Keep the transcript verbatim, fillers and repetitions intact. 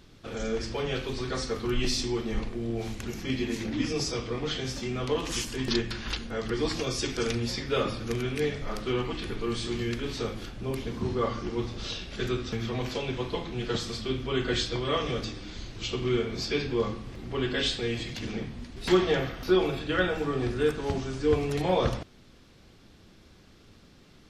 Исполняя тот заказ, который есть сегодня у представителей бизнеса, промышленности и наоборот, представители производственного сектора не всегда осведомлены о той работе, которая сегодня ведется в научных кругах. И вот этот информационный поток, мне кажется, стоит более качественно выравнивать, чтобы связь была более качественной и эффективной. Сегодня в целом на федеральном уровне для этого уже сделано немало.